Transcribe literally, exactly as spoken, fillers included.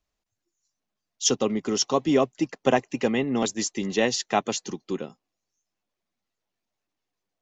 Sota el microscopi òptic pràcticament no es distingeix cap estructura.